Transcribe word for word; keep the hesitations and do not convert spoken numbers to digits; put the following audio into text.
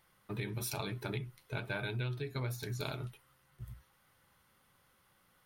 Karanthénba szállítani, tehát elrendelték a vesztegzárat.